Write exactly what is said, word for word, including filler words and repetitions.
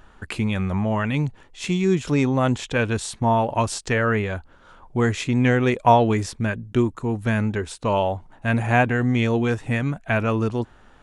Working in the morning, she usually lunched at a small osteria, where she nearly always met Duco van der Staal, and had her meal with him at a little